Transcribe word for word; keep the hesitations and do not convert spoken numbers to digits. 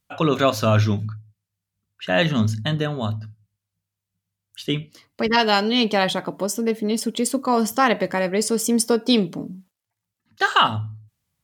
acolo vreau să ajung. Și ai ajuns. And then what? Știi? Păi da, dar nu e chiar așa, că poți să definești succesul ca o stare pe care vrei să o simți tot timpul. Da,